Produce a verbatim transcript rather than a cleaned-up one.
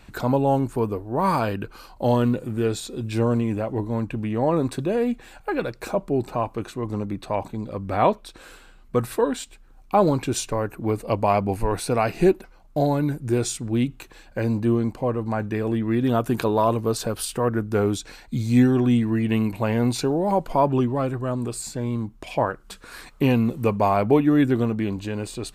Come along for the ride on this journey that we're going to be on. And today, I got a couple topics we're going to be talking about. But first, I want to start with a Bible verse that I hit on this week and doing part of my daily reading. I think a lot of us have started those yearly reading plans, so we're all probably right around the same part in the Bible. You're either going to be in Genesis,